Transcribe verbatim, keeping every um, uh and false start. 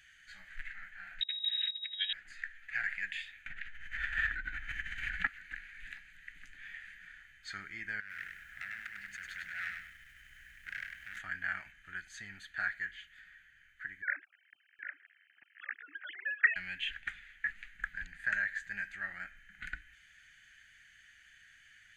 Packaged. So either we'll find out, but it seems packaged pretty good. Image, and FedEx didn't throw it.